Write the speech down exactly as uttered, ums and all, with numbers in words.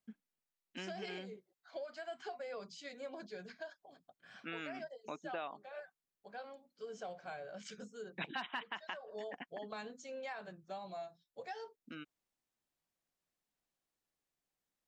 所以我觉得特别有趣。你有没有觉得？我刚刚有点笑，我刚刚我刚刚就是笑开了，就是我觉得我我蛮惊讶的，你知道吗？我刚刚嗯。